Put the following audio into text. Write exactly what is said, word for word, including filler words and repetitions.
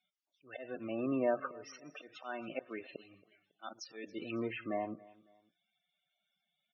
You have a mania for simplifying everything, answered the Englishman.